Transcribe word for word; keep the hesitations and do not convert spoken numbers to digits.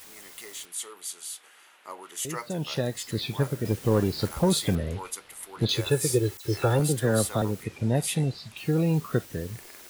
Communication services uh, were disrupted. Based on checks the certificate authority is supposed to make, the certificate is designed to verify that the connection is securely encrypted